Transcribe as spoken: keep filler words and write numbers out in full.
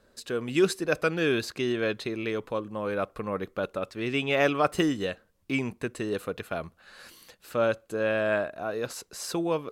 Just i detta nu skriver till Leopold Neurath på NordicBet att vi ringer elva tio, inte tio fyrtiofem. För att eh, jag sov